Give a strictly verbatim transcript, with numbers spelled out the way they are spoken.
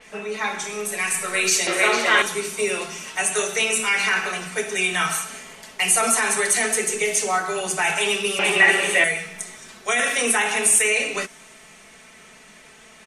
When we have dreams and aspirations, sometimes we feel as though things aren't happening quickly enough. And sometimes we're tempted to get to our goals by any means necessary. One of the things I can say with